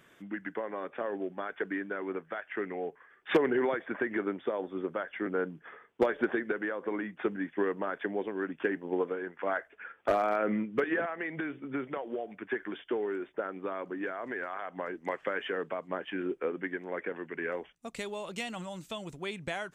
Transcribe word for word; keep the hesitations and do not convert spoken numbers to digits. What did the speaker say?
we'd be putting on a terrible match. I'd be in there with a veteran or someone who likes to think of themselves as a veteran and likes to think they'll be able to lead somebody through a match and wasn't really capable of it, in fact. Um, but yeah, I mean, there's there's not one particular story that stands out. But yeah, I mean, I had my, my fair share of bad matches at the beginning like everybody else. Okay, well, again, I'm on the phone with Wade Barrett,